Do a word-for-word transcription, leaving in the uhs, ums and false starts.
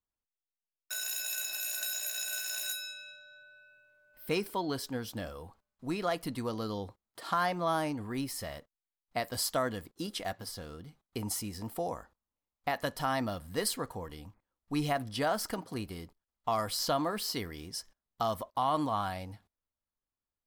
Faithful listeners know we like to do a little timeline reset at the start of each episode in Season four. At the time of this recording, we have just completed our summer series of online